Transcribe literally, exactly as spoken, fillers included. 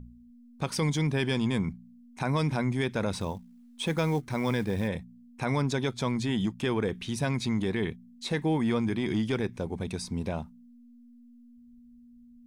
박성준 대변인은 당헌 당규에 따라서 최강욱 당원에 대해 당원 자격 정지 육 개월의 비상징계를 최고위원들이 의결했다고 밝혔습니다.